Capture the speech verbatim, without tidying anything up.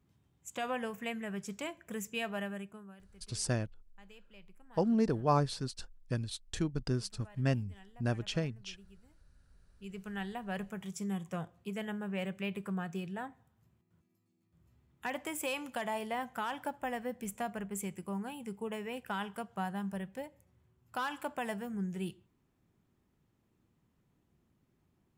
Stove low ஃப்ளேம்ல வச்சிட்டு கிறிஸ்பியா வர வரைக்கும் வறுத்துட்டு அதே பிளேட்டுக்கு only the wisest and stupidest of men never change. இது இப்ப நல்லா வறுபட்டுருச்சுன்னு அர்த்தம். இத நம்ம வேற பிளேட்டுக்கு மாத்திடலாம். அடுத்து சேம் கடாயில கால் கப் அளவு பிஸ்தா பருப்பு சேர்த்துக்கோங்க. இது கூடவே கால் கப் பாதாம் பருப்பு, கால் கப் அளவு முந்திரி,